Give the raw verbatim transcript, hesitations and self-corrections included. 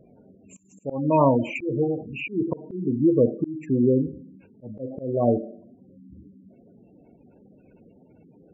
For now, she, she hoping to give her two children a better life.